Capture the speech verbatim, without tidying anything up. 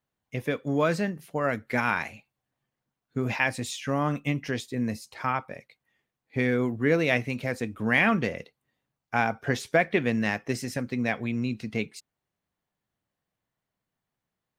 if it wasn't for a guy who has a strong interest in this topic, who really, I think, has a grounded uh, perspective in that this is something that we need to take